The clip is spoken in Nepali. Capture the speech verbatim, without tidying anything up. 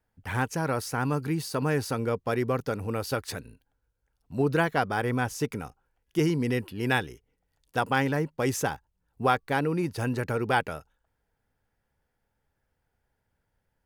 ढाँचा र सामग्री समयसँग परिवर्तन हुन सक्छन्। मुद्राका बारेमा सिक्न केही मिनेट लिनाले तपाईँलाई पैसा वा कानुनी झन्झटहरूबाट